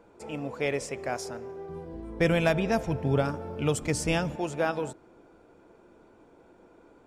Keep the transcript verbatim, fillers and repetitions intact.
y mujeres se casan. Pero en la vida futura, los que sean juzgados